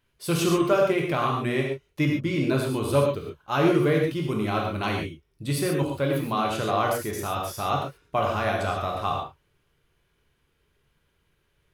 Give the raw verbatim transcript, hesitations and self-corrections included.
سشروتا کے کام نے طبی نظم و ضبط آیوروید کی بنیاد بنائی، جسے مختلف مارشل آرٹس کے ساتھ ساتھ پڑھایا جاتا تھا۔